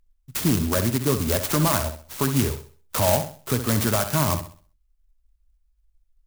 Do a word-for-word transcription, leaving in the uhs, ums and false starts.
Team ready to go the extra mile for you. Call click Grainger dot com